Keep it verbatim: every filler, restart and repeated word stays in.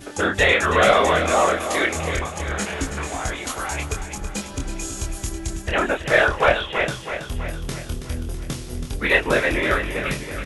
The third day in a row, a college student came up here and asked him, "Why are you crying?" And it was a fair question. We didn't live in New York City.